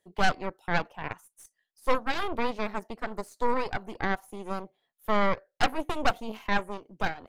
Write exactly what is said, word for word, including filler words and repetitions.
get your podcasts. So Ryan Brazier has become the story of the offseason for everything that he hasn't done.